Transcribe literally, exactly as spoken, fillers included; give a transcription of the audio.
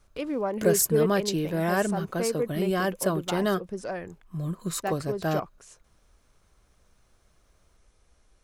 प्रस्न माचये वेळार म्हाका सगळें याद जावचें ना म्हूण हुस्को जाता.